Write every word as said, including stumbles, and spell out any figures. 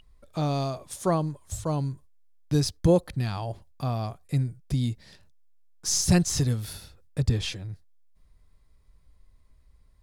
uh, from from this book now uh, in the sensitive edition.